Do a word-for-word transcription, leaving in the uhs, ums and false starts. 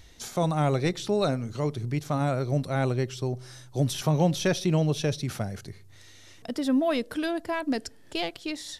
Van Aarle-Rixtel, en een groot gebied van rond Aarle-Rixtel, rond, van rond zestienhonderd, zestienvijftig. Het is een mooie kleurenkaart met kerkjes,